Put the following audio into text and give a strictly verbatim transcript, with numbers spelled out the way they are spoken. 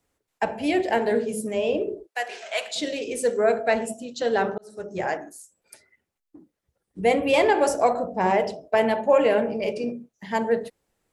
appeared under his name, but it actually is a work by his teacher Lambros Photiadis. When Vienna was occupied by Napoleon in eighteen